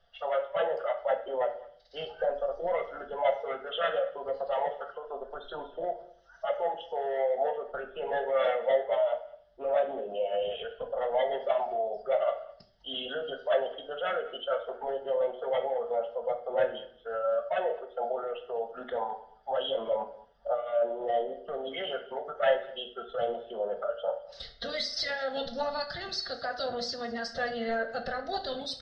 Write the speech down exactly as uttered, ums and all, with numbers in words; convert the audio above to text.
Началась паника, охватила весь центр города, люди массово бежали оттуда, потому что кто-то запустил слух о том, что может прийти новая волна наводнения, что прорвало дамбу в горах. И люди в панике бежали. Сейчас вот мы делаем все возможное, чтобы остановить э, панику, тем более, что людям военным э, никто не верит. Мы пытаемся действовать своими силами также. То есть э, вот глава Крымска, которого сегодня отстранили от работы, он успел